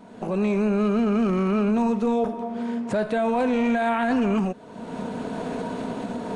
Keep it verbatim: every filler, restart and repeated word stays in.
النذر فتول عنه